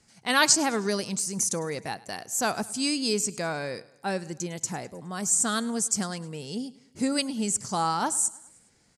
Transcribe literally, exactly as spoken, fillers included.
And I actually have a really interesting story about that. So a few years ago, over the dinner table, my son was telling me who in his class